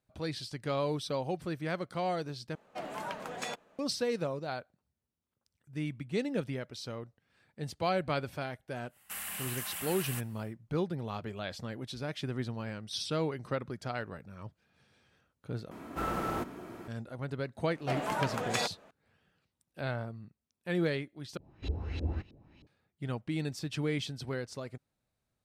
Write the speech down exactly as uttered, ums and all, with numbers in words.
places to go. So hopefully if you have a car, this is definitely... I will say, though, that the beginning of the episode, inspired by the fact that there was an explosion in my building lobby last night, which is actually the reason why I'm so incredibly tired right now. Because, and I went to bed quite late because of this. Um. Anyway, we start, you know, being in situations where it's like